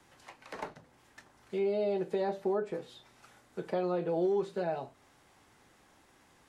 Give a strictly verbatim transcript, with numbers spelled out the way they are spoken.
And a fast fortress, but kind of like the old style.